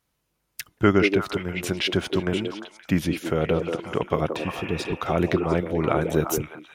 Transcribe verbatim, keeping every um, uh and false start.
Bürgerstiftungen sind Stiftungen, die sich fördernd und operativ für das lokale Gemeinwohl einsetzen.